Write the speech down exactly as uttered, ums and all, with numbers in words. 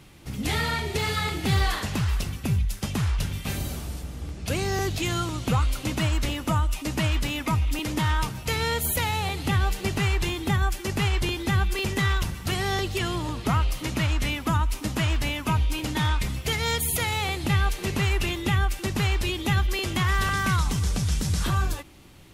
Will you rock me, baby, rock me, baby, rock me now? Do say love me, baby, love me, baby, love me now? Will you rock me, baby, rock me, baby, rock me now? Do say love me, baby, love me, baby, love me now? Heart